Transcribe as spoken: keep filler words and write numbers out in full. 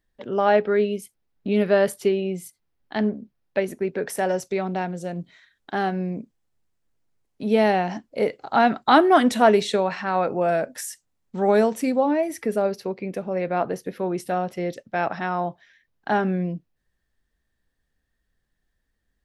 libraries, universities, and basically booksellers beyond Amazon. Um, yeah, it, I'm I'm not entirely sure how it works royalty wise, because I was talking to Holly about this before we started, about how um,